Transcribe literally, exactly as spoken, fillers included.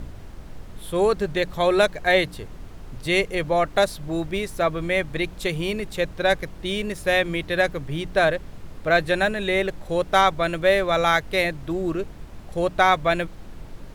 शोध देखौलक अछि जे एबॉटस बूबी सभमे वृक्षहीन क्षेत्रक तीन सए मीटरक भीतर प्रजनन लेल खोता बनबयवलाकेँ दूर खोता बन